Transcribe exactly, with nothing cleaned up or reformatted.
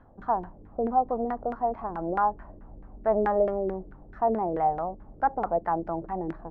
ค่ะคุณพ่อคุณแม่ก็แค่ถามว่าเป็นมะเร็งขั้นไหนแล้วก็ตอบไปตามตรงแค่นั้นค่ะ